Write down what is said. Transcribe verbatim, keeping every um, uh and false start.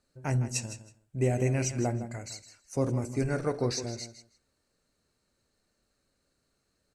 ancha, de arenas blancas, formaciones rocosas.